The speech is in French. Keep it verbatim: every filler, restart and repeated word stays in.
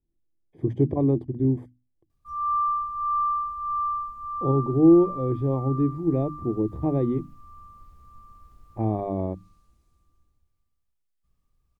Faut que je te parle d'un truc de ouf. En gros, euh, j'ai un rendez-vous là pour euh, travailler à...